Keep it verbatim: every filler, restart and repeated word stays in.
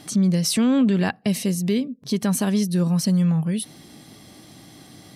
intimidation de la F S B, qui est un service de renseignement russe.